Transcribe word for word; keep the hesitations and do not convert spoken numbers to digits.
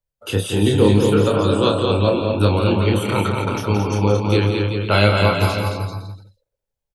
Kesinlikle olmuştur da az zaten ondan zamanın biliyorsun kanka çoğu çoğu bir dayak vardır.